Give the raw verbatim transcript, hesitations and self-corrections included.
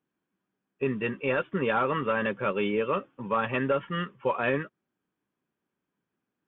In den ersten Jahren seiner Karriere war Henderson vor allem